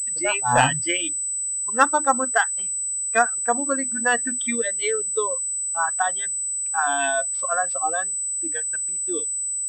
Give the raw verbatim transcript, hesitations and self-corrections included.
James ah, James. Mengapa kamu tak eh ka, kamu boleh guna tu Q and A untuk uh, tanya uh, soalan-soalan dekat tepi tu.